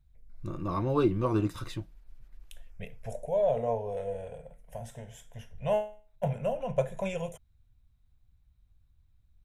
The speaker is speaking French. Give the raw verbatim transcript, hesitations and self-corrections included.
Normalement, ouais, il meurt de l'extraction. Mais pourquoi alors euh, Enfin, ce que, ce que je- Non, non, non, pas que quand il recrute.